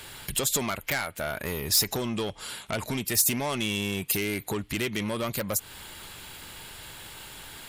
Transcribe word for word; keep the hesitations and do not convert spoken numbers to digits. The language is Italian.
piuttosto marcata, eh, secondo alcuni testimoni, che colpirebbe in modo anche abbastanza